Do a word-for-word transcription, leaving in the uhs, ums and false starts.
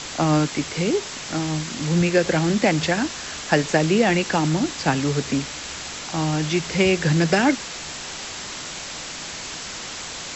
तिथे भूमिगत राहून त्यांच्या हालचाली आणि कामं चालू होती. जिथे घनदाट